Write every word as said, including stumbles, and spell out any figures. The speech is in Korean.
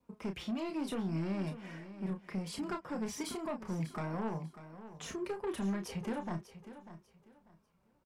이렇게 비밀 계정에 이렇게 심각하게 쓰신 걸 보니까요. 충격을 정말 제대로 받